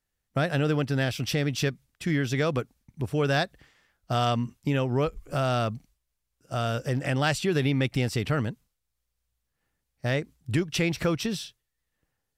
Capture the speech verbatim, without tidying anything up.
right? I know they went to the national championship two years ago, but before that, um, you know, uh, uh, and, and last year they didn't make the N C double A tournament. Okay, Duke changed coaches.